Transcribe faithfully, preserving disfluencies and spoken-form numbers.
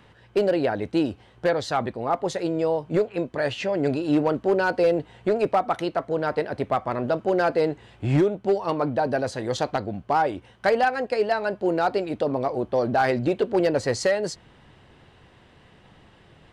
in reality. Pero sabi ko nga po sa inyo, yung impression, yung iiwan po natin, yung ipapakita po natin at ipaparamdam po natin, yun po ang magdadala sa iyo sa tagumpay. Kailangan, kailangan po natin ito mga utol dahil dito po niya nase-sense